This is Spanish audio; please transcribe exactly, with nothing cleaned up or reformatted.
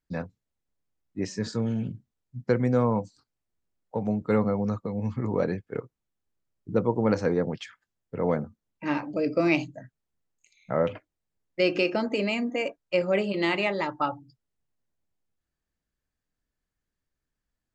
¿ya? Y ese es un término común, creo, en algunos, en algunos lugares, pero yo tampoco me la sabía mucho. Pero bueno, Ah, voy con esta. a ver. ¿De qué continente es originaria la papa?